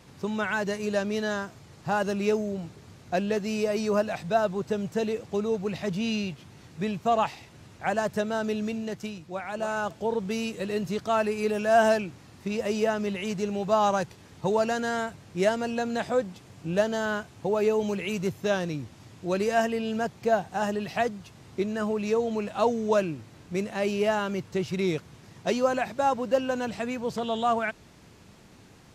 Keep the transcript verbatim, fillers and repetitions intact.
ثم عاد إلى منى هذا اليوم الذي أيها الأحباب تمتلئ قلوب الحجيج بالفرح على تمام المنة وعلى قرب الانتقال إلى الأهل في أيام العيد المبارك. هو لنا يا من لم نحج لنا هو يوم العيد الثاني، ولأهل المكة أهل الحج إنه اليوم الأول من أيام التشريق. أيها الأحباب، دلنا الحبيب صلى الله عليه وسلم